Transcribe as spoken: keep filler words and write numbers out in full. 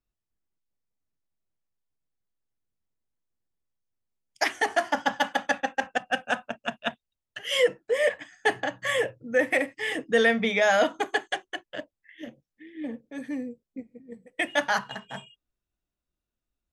De- del Envigado.